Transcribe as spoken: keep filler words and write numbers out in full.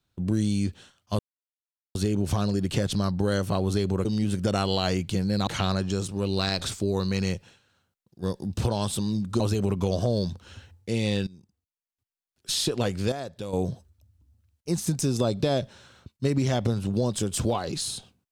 breathe. I was able finally to catch my breath. I was able to do music that I like, and then I kind of just relaxed for a minute, put on some, I was able to go home. And shit like that, though, instances like that maybe happens once or twice.